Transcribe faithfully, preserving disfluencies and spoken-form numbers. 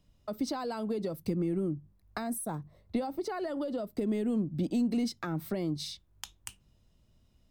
Official language of Cameroon. Answer: the official language of Cameroon be English and French.